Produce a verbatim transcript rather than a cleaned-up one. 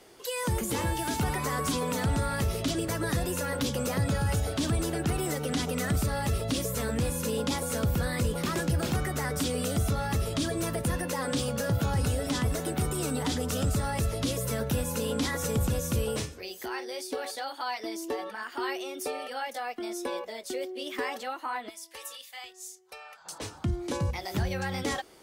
Cause I don't give a fuck about you no more. Give me back my hoodie so I'm kicking down doors. You ain't even pretty looking back and I'm sure you still miss me, that's so funny. I don't give a fuck about you, you swore you would never talk about me before. You lied, looking filthy in your ugly jean shorts. You still kiss me, now shit's history. Regardless, you're so heartless. Led my heart into your darkness. Hid the truth behind your harmless pretty face. And I know you're running out of